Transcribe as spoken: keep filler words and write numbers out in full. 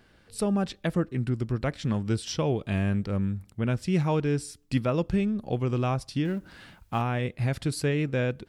so much effort into the production of this show, and um, when I see how it is developing over the last year, I have to say that